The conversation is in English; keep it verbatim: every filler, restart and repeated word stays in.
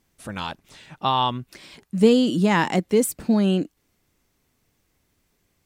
for not. Um, they, yeah, at this point,